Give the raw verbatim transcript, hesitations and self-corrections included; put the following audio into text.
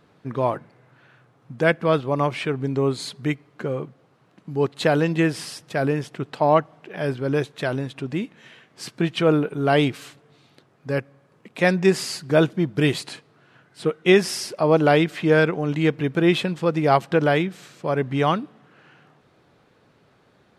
God. That was one of Sri Aurobindo's big uh, both challenges, challenge to thought as well as challenge to the spiritual life. That can this gulf be bridged? So is our life here only a preparation for the afterlife, for a beyond?